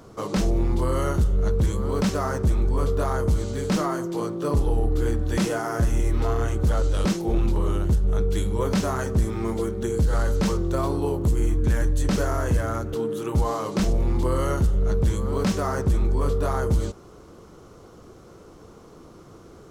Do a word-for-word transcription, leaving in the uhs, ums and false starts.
Бумбе, а ти глотай, тим глотай, видихай в потолок, это я и мои катакомбы. А ты глотай, дым и выдыхай в потолок, ведь для тебя я тут взрываю бомбы. А ты глотай, дым глотай, выдыхай.